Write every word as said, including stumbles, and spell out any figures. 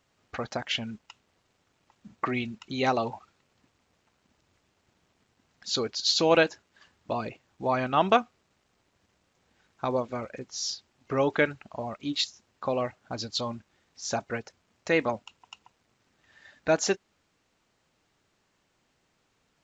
protection green yellow. So it's sorted by wire number. However, it's broken, or each color has its own separate table. That's it.